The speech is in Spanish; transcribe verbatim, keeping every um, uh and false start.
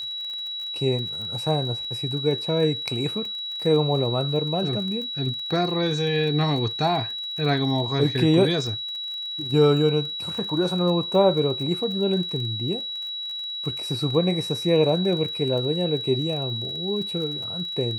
Que, o sea, no sé si tú cachabas el Clifford, que era como lo más normal El, también. el perro ese no me gustaba. Era como Es Jorge el que yo, Curioso. yo, yo no, Jorge Curioso no me gustaba, pero Clifford yo no lo entendía. Porque se supone que se hacía grande porque la dueña lo quería mucho. Antes,